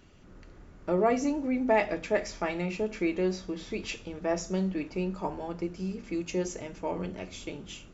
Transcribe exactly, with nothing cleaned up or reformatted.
a rising greenback attracts financial traders who switch investment between commodity futures and foreign exchange